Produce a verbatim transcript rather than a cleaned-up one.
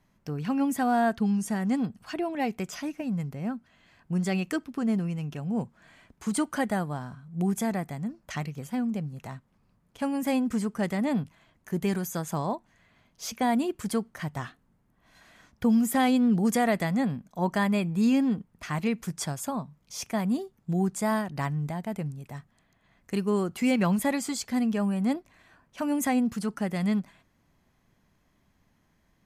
또 형용사와 동사는 활용을 할 때 차이가 있는데요. 문장의 끝부분에 놓이는 경우 부족하다와 모자라다는 다르게 사용됩니다. 형용사인 부족하다는 그대로 써서 시간이 부족하다. 동사인 모자라다는 어간에 니은 다를 붙여서 시간이 모자란다가 됩니다. 그리고 뒤에 명사를 수식하는 경우에는 형용사인 부족하다는